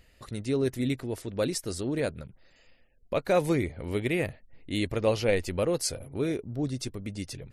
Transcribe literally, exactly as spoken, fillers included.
не делает великого футболиста заурядным. Пока вы в игре и продолжаете бороться, вы будете победителем.